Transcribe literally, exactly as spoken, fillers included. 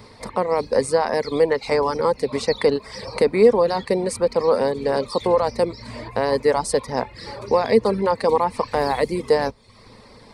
تقرب الزائر من الحيوانات بشكل كبير، ولكن نسبة الخطورة تم دراستها. وأيضا هناك مرافق عديدة